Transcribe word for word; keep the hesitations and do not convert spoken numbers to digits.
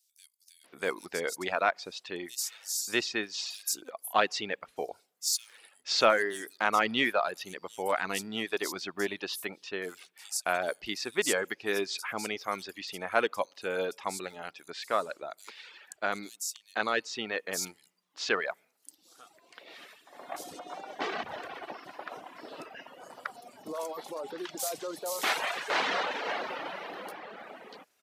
that, that we had access to, this is, I'd seen it before. So, and I knew that I'd seen it before, and I knew that it was a really distinctive uh, piece of video, because how many times have you seen a helicopter tumbling out of the sky like that? Um, and I'd seen it in Syria.